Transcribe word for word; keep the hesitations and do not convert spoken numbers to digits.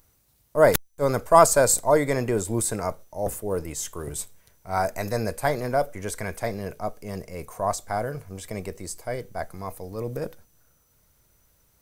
All right, so in the process, all you're going to do is loosen up all four of these screws. Uh, and then to tighten it up, you're just going to tighten it up in a cross pattern. I'm just going to get these tight, back them off a little bit.